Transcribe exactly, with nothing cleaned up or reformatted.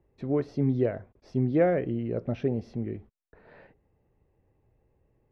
всего семья. Семья и отношения с семьей.